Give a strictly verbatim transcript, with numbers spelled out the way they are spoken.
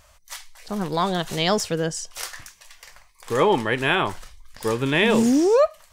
Don't have long enough nails for this. Grow them right now. Grow the nails.